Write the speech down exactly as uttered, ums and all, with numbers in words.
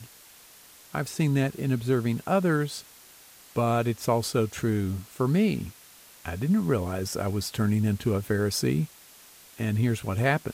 I've seen that in observing others, but it's also true for me. I didn't realize I was turning into a Pharisee, and here's what happened.